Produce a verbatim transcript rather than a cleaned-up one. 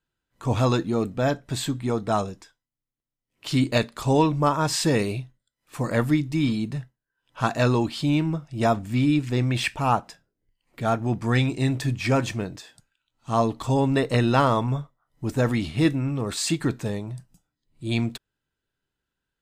Kohelet Yod Bet, Pasuk Yod Dalet. Ki et kol ma'aseh, for every deed, ha-Elohim yavi ve'mishpat, God will bring into judgment. Al kol ne'elam, with every hidden or secret thing, im